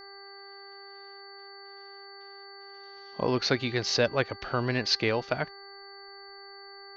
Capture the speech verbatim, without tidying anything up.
Oh, it looks like you can set like a permanent scale factor.